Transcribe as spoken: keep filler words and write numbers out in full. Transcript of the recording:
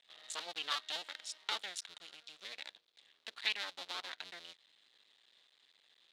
Some will be knocked over, others completely denuded. The crater of the water underneath